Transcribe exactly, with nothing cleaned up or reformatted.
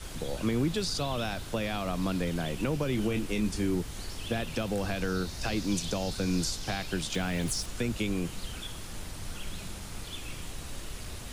I mean, we just saw that play out on Monday night. Nobody went into that doubleheader, Titans, Dolphins, Packers, Giants, thinking